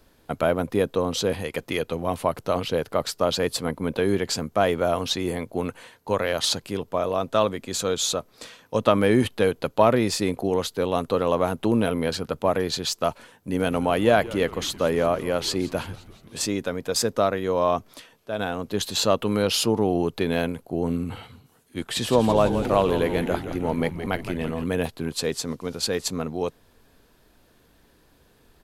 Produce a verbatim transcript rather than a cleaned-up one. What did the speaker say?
Päivän tieto on se, eikä tieto vaan fakta on se, että kaksisataaseitsemänkymmentäyhdeksän päivää on siihen, kun Koreassa kilpaillaan talvikisoissa. Otamme yhteyttä Pariisiin, kuulostellaan todella vähän tunnelmia sieltä Pariisista, nimenomaan jääkiekosta ja, ja siitä, siitä, mitä se tarjoaa. Tänään on tietysti saatu myös suru-uutinen, kun yksi suomalainen rallilegenda Timo Mäkinen on menehtynyt seitsemänkymmentäseitsemän vuotta.